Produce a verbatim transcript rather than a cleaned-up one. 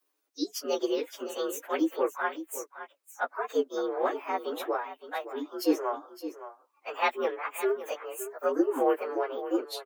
Each negative contains twenty-four pockets, a pocket being one half inch wide by three inches long, and having a maximum thickness of a little more than one eighth inch.